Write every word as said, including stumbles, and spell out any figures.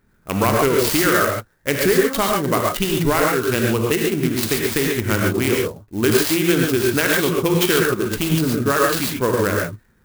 I'm Rafael Sierra, and today we're talking about teen drivers and what they can do to stay safe behind the wheel. Liz Stevens is National Co-Chair for the Teens in the Driver's Seat program,